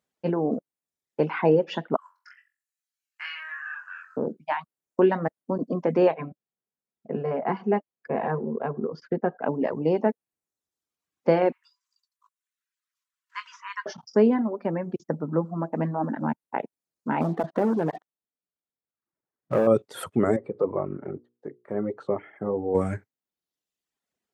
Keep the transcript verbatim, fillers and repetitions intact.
له الحياة بشكل آآ يعني كل أمّا تكون أنت داعم لأهلك أو أو لأسرتك أو لأولادك ده ده بيسعدك شخصيًا وكمان بيسبب لهم هم كمان نوع من أنواع السعادة، معايا أنت في ده والّا لأ؟ آه، أتفق معاكِ طبعًا، أنتِ كلامِك صح و